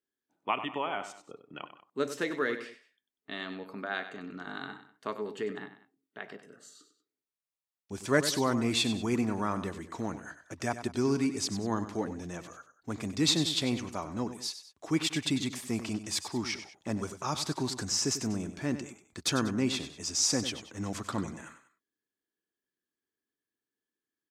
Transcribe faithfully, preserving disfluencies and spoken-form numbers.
A lot of people asked, but no. Let's take a break, and we'll come back and uh, talk a little J MAT. Back into this. With threats to our nation waiting around every corner, adaptability is more important than ever. When conditions change without notice, quick strategic thinking is crucial. And with obstacles consistently impending, determination is essential in overcoming them.